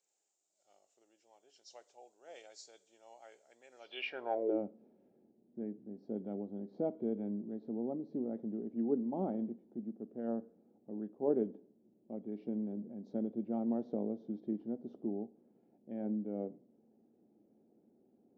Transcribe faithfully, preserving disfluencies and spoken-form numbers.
uh, for the regional audition. So I told Ray, I said, you know, I, I made an audition and uh, they, they said I wasn't accepted. And Ray said, well, let me see what I can do. If you wouldn't mind, if, could you prepare a recorded audition and, and send it to John Marcellus, who's teaching at the school. And uh,